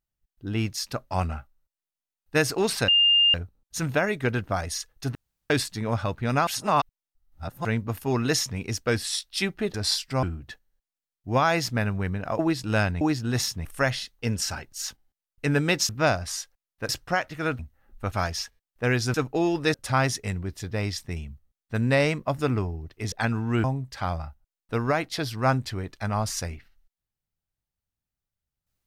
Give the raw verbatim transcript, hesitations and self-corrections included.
leads to honour. There's also some very good advice to hosting or helping on upstart. Answering before listening is both stupid and strong. Wise men and women are always learning, always listening, fresh insights. In the midst of the verse, that's practical for advice, there is of all this ties in with today's theme. The name of the Lord is an strong tower. The righteous run to it and are safe.